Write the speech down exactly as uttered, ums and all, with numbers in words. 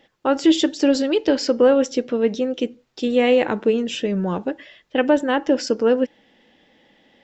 Отже, щоб зрозуміти особливості поведінки тієї або іншої мови, треба знати особливості